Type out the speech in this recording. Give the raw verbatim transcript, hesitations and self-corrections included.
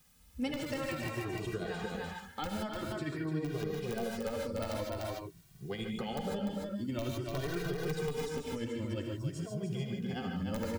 Minute thirty. I'm not particularly like jazzed up about Wayne Gallman, you know, as a player. Like, this was a situation where like, like, this is the only game in town, you know, like,